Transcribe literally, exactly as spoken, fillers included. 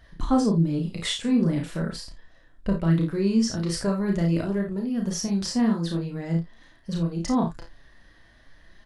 puzzled me extremely at first, but by degrees I discovered that he uttered many of the same sounds when he read as when he talked.